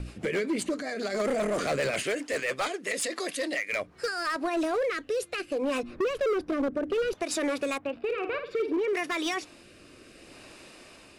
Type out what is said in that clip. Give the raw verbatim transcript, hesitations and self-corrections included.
Pero he visto caer la gorra roja de la suerte de Bart de ese coche negro. Oh, abuelo, una pista genial. Me has demostrado por qué las personas de la tercera edad sois miembros valiosos.